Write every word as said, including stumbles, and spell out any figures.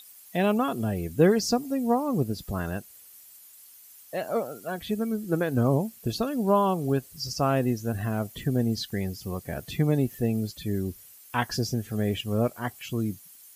And I'm not naive. There is something wrong with this planet. Uh, actually, let me, let me no. There's something wrong with societies that have too many screens to look at, too many things to access information without actually